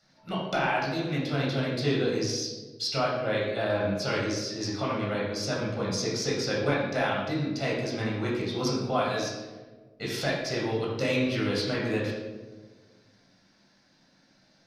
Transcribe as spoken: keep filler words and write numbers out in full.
not bad. Even in twenty twenty-two, that his strike rate, um, sorry, his, his economy rate was seven point six six, so it went down. Didn't take as many wickets. Wasn't quite as effective or dangerous. Maybe they'd